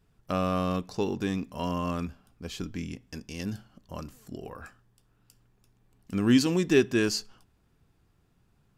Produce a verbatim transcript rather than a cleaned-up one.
Uh, clothing on, that should be an in on floor. And the reason we did this,